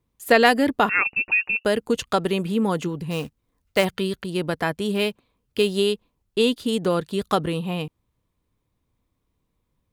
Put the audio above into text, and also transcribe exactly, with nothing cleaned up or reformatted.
सलागर पहाड़ पर कुछ कब्रें भी मौजूद हैं। तहक़ीक़ ये बताती है कि ये एक ही दौर की कब्रें हैं।